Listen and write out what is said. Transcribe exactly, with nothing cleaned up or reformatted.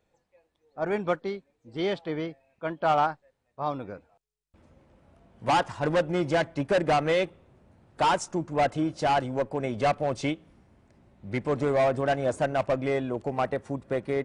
Arvind Bhatti, GSTV, કંટાળા, ભાવનગર। વાત હળવદની, જ્યાં ટીકર ગામે કાચ તૂટવાથી ચાર યુવકોને ઈજા પહોંચી। બિપોરજોય વાવાઝોડાની અસરના પગલે લોકો માટે ફૂડ પેકેટ